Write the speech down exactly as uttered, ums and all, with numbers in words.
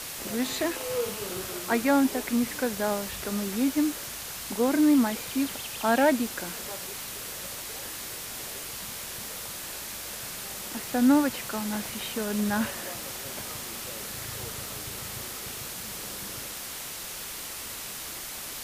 выше. А я вам так и не сказала, что мы едем в горный массив Арабика. Остановочка у нас еще одна.